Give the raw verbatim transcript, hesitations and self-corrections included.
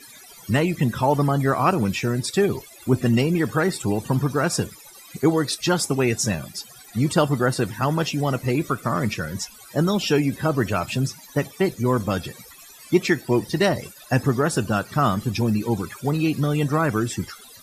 Now you can call them on your auto insurance too with the Name Your Price tool from Progressive. It works just the way it sounds. You tell Progressive how much you want to pay for car insurance, and they'll show you coverage options that fit your budget. Get your quote today at Progressive dot com to join the over twenty-eight million drivers who